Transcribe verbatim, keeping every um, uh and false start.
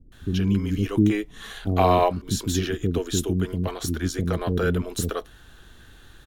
vyjádřenými výroky a myslím si, že i to vystoupení pana Strizika na té demonstraci